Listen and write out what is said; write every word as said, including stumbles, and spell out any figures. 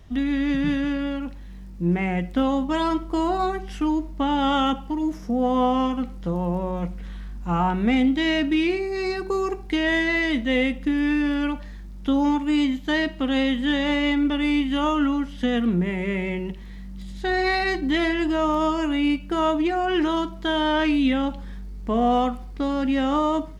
Metto brancoccio papro fortor, amen de bigur che de cur, turris de presembris olus sermen, sed del gorico violotaio portorio